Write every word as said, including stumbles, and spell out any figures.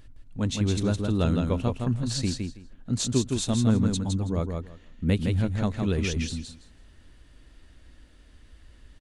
When she was left alone, got up from her seat and stood for some moments on the rug, making her calculations.